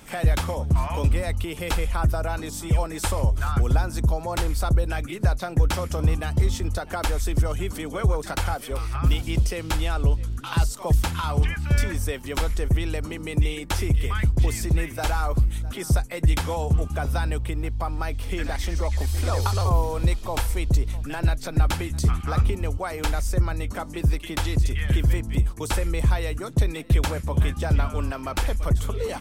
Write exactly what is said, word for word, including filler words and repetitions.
Kariako kongea kihehe hadharani sioni so ulanzi komoni msabe na gida tangu toto ninaishi nitakavyo sivyo hivi wewe utakavyo niite mnyalo askof au tize vyovyote vile mimi niitike usinidharau kisa ejigo ukadhani ukinipa mic hii nashindwa kuflow oh niko fiti na natana biti lakini why unasema nikabidhi kijiti kivipi usemi haya yote nikiwepo kijana una mapepo tulia